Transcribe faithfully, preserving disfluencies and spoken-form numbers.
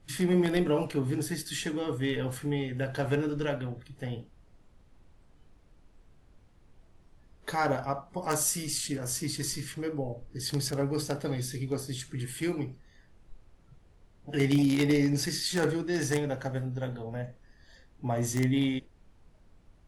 O filme me lembra um que eu vi, não sei se tu chegou a ver, é o filme da Caverna do Dragão que tem. Cara, a- assiste, assiste, esse filme é bom. Esse filme você vai gostar também. Você que gosta desse tipo de filme, ele, ele, não sei se você já viu o desenho da Caverna do Dragão, né? Mas ele